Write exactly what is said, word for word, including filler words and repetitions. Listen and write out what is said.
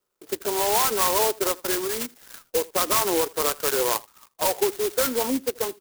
چې کوم وانه هغه تر پرایمري استادانو ورسره کړی و او خصوصا زموږ ته کوم